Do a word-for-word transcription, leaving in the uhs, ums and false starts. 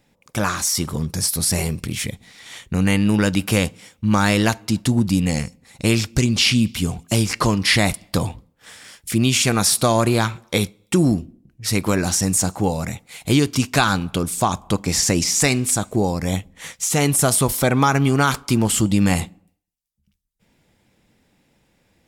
Classico, un testo semplice, non è nulla di che, ma è l'attitudine, è il principio, è il concetto. Finisce una storia e tu sei quella senza cuore, e io ti canto il fatto che sei senza cuore, senza soffermarmi un attimo su di me.